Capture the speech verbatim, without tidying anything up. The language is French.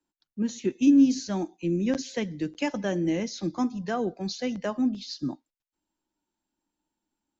Monsieur Inizan et Miossec de Kerdanec sont candidats au conseil d'arrondissement.